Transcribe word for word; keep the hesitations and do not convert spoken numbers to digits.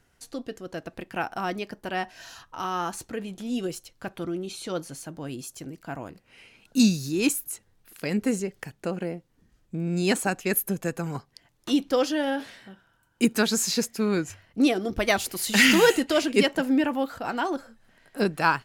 наступит вот эта прекра... а, некоторая а, справедливость, которую несет за собой истинный король. И есть фэнтези, которые не соответствуют этому. И тоже... И тоже существуют. Не, ну понятно, что существует, и тоже где-то в мировых аналах. Да.